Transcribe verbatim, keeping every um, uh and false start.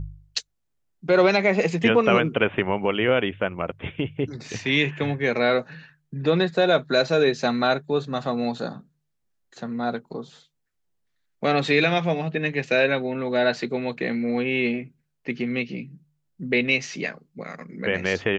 Pero ven acá, ese, ese Yo tipo estaba no- entre Simón Bolívar y San Martín. sí, es como que raro. ¿Dónde está la plaza de San Marcos más famosa? San Marcos. Bueno, sí, la más famosa tiene que estar en algún lugar así como que muy tiquismiqui. Venecia. Bueno, Venecia. Venecia